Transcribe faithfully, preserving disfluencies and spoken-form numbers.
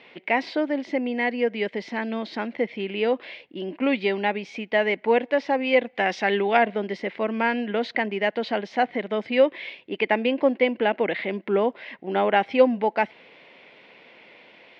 El caso del Seminario Diocesano San Cecilio incluye una visita de puertas abiertas al lugar donde se forman los candidatos al sacerdocio y que también contempla, por ejemplo, una oración vocacional